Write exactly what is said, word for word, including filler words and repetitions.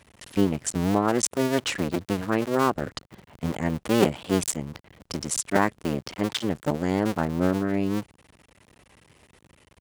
Phoenix modestly retreated behind Robert, and Anthea hastened to distract the attention of the lamb by murmuring,